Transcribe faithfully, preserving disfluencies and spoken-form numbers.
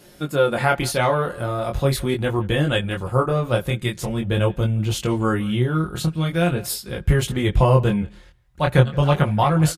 The, the Happy Sour, uh, a place we had never been, I'd never heard of. I think it's only been open just over a year or something like that. It's, it appears to be a pub and like a but like a modernist